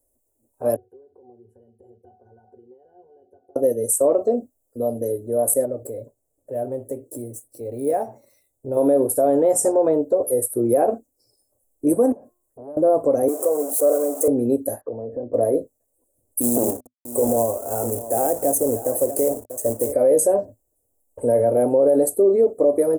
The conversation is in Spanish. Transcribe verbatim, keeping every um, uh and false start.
A ver, tuve como diferentes etapas. La primera, una etapa de desorden, donde yo hacía lo que realmente quis- quería. No me gustaba en ese momento estudiar. Y bueno, andaba por ahí con solamente minitas, como dicen por ahí. Y como a mitad, casi a mitad fue que senté cabeza, le agarré amor al estudio, propiamente